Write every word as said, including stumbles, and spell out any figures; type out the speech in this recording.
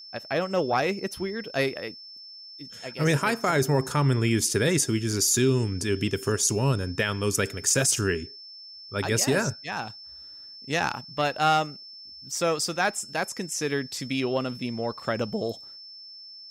I, I don't know why it's weird. I I, I, guess I mean, Hi-Fi is more commonly used today, so we just assumed it would be the first one and downloads like an accessory. I guess, I guess yeah, yeah, yeah. But um, so so that's that's considered to be one of the more credible